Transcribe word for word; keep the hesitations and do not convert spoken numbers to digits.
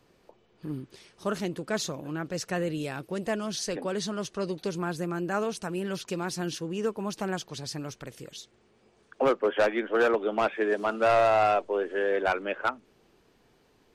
Jorge, en tu caso, una pescadería, cuéntanos eh, cuáles son los productos más demandados, también los que más han subido, ¿cómo están las cosas en los precios? Hombre, pues aquí en Soria lo que más se demanda, pues eh, la almeja,